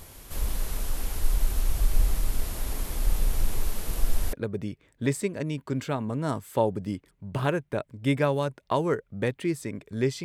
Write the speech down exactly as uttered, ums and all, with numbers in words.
ꯂꯕꯗꯤ ꯂꯤꯁꯤꯡ ꯑꯅꯤ ꯀꯨꯟꯊ꯭ꯔꯥ ꯃꯉꯥ ꯐꯥꯎꯕꯗꯤ ꯚꯥꯔꯠꯇ ꯒꯤꯒꯥꯋꯥꯠ ꯑꯋꯔ ꯕꯦꯇ꯭ꯔꯤꯁꯤꯡ ꯂꯤꯁꯤꯡ